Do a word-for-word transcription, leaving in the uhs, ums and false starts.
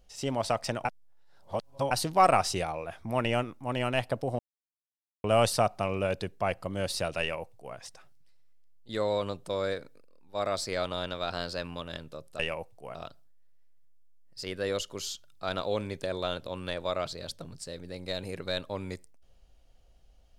Simo Saksen on päässyt varasijalle. Moni on, moni on ehkä puhunut, että olisi saattanut löytyä paikka myös sieltä joukkueesta. Joo, no toi varasija on aina vähän semmoinen tota, joukkue. Siitä joskus aina onnitellaan, että onnea varasijasta, mutta se ei mitenkään hirveän onnit